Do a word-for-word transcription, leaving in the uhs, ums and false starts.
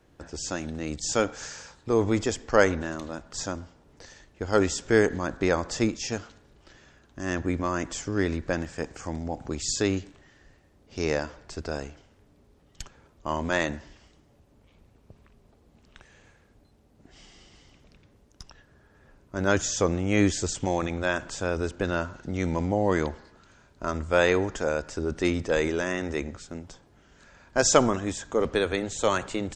The same needs. So, Lord, we just pray now that um, your Holy Spirit might be our teacher and we might really benefit from what we see here today. Amen. I noticed on the news this morning that uh, there's been a new memorial unveiled uh, to the D-Day landings, and as someone who's got a bit of insight into